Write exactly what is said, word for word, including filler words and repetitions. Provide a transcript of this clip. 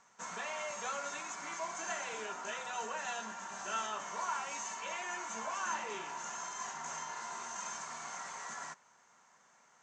May go to these people today if they know when the price is right.